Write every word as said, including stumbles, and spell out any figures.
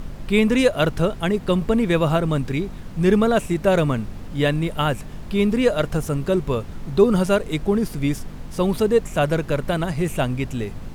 केंद्रीय अर्थ आणि कंपनी व्यवहार मंत्री निर्मला सीतारमण यांनी आज केंद्रीय अर्थसंकल्प दोन हजार एकोणीस वीस संसदेत सादर करताना हे सांगितले.